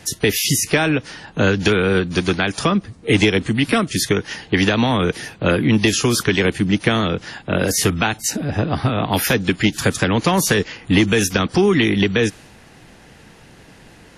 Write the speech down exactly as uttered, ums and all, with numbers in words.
l'aspect fiscal euh, de, de Donald Trump et des républicains, puisque évidemment euh, une des choses que les républicains euh, se battent euh, en fait depuis très très longtemps, c'est les baisses d'impôts, les, les baisses